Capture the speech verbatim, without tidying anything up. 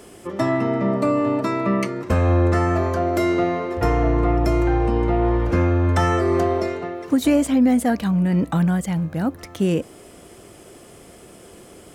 호주에 살면서 겪는 언어 장벽, 특히